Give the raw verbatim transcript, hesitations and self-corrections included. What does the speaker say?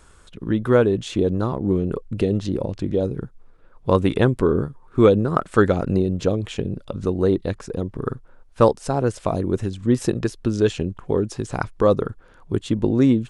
regretted she had not ruined Genji altogether, while the emperor, who had not forgotten the injunction of the late ex-emperor, felt satisfied with his recent disposition towards his half-brother, which he believed